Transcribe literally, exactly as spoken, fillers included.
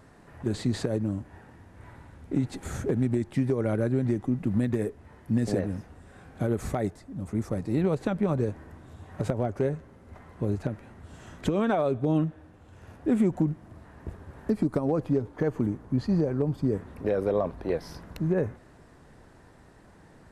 the seaside, no. Each maybe Tuesday or other when they could to make the next yes. have a fight, you know, free fight. He was champion there. Asafo was the champion. So when I was born, if you could, if you can watch here carefully, you see the lumps here. There's a lump, yes. It's there.